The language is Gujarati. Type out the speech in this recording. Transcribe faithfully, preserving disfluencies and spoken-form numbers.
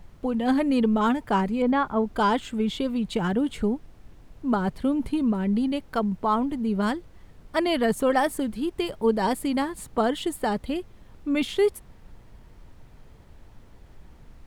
પુનઃનિર્માણ કાર્યના અવકાશ વિશે વિચારું છું, બાથરૂમથી માંડીને કમ્પાઉન્ડ દિવાલ અને રસોડા સુધી, તે ઉદાસીના સ્પર્શ સાથે મિશ્રિત